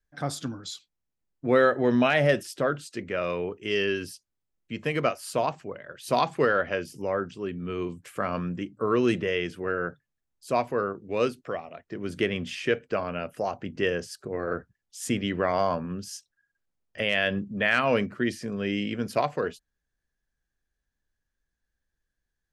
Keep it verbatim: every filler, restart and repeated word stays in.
customers. Where, where my head starts to go is, if you think about software, software has largely moved from the early days where software was product. It was getting shipped on a floppy disk or C D ROMs. And now increasingly, even software is